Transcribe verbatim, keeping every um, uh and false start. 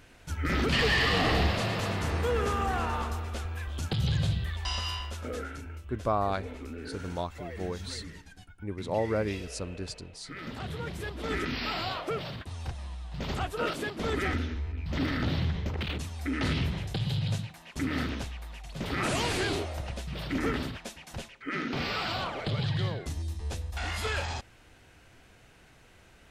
Goodbye, said the mocking voice, and he was already at some distance. Let's go.